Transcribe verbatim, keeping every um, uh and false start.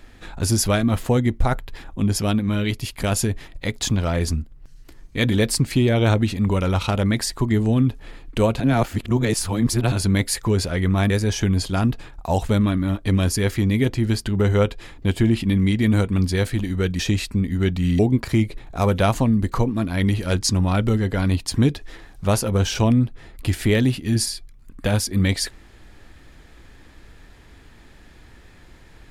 Also es war immer vollgepackt und es waren immer richtig krasse Actionreisen. Ja, die letzten vier Jahre habe ich in Guadalajara, Mexiko gewohnt. Dort, also Mexiko ist allgemein ein sehr, sehr schönes Land, auch wenn man immer, immer sehr viel Negatives drüber hört. Natürlich in den Medien hört man sehr viel über die Geschichten, über den Drogenkrieg, aber davon bekommt man eigentlich als Normalbürger gar nichts mit. Was aber schon gefährlich ist, dass in Mexiko